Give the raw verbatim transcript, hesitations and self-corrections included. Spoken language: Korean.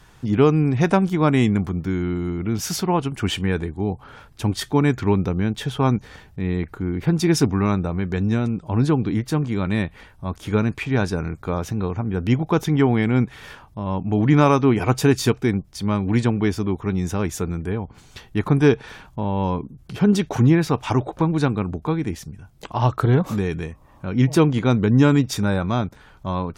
이런 해당 기관에 있는 분들은 스스로가 좀 조심해야 되고 정치권에 들어온다면 최소한 에, 그 현직에서 물러난 다음에 몇 년 어느 정도 일정 기간에 어, 기간은 필요하지 않을까 생각을 합니다. 미국 같은 경우에는 어, 뭐 우리나라도 여러 차례 지적됐지만 우리 정부에서도 그런 인사가 있었는데요. 예컨대 어, 현직 군인에서 바로 국방부 장관을 못 가게 돼 있습니다. 아 그래요? 네네. 일정 기간 몇 년이 지나야만 어,